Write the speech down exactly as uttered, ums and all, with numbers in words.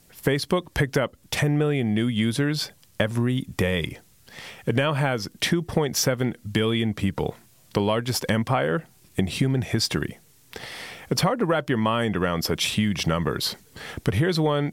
Facebook picked up ten million new users every day. It now has two point seven billion people, the largest empire in human history. It's hard to wrap your mind around such huge numbers, but here's one